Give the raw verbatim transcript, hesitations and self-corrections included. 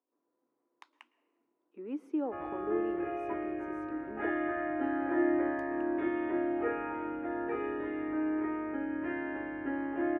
Ìrísí ọ̀kan lórí ìrísí bíi ti sìlíńdà.